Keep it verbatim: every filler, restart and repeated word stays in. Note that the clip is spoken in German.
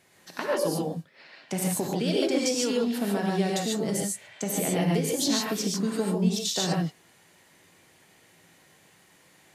alle so. Das Problem mit der Theorie von Maria Thun ist, dass sie einer wissenschaftlichen Prüfung nicht stand.